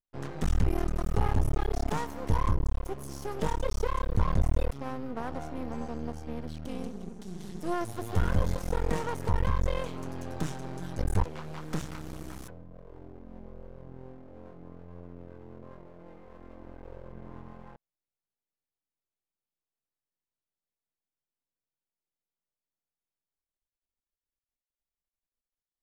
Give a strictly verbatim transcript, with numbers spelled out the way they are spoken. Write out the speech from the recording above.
Wie ist das Wort, das man nicht greifen kann? Setz dich unglaublich an, weil es dir kann, weil es niemand anders wie dich gibt. Du hast was Magisches und mir was keiner sieht.